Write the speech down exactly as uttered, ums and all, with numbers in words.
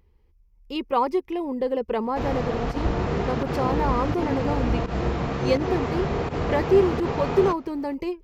ఈ ప్రాజెక్ట్లో ఉండగల ప్రమాదాల గురించి నాకు చాలా ఆందోళనగా ఉంది. ఎంతంటే, ప్రతిరోజూ పొద్దున అవుతోందంటే